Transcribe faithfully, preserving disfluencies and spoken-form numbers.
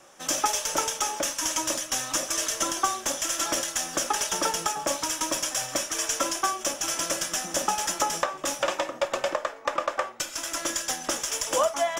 Open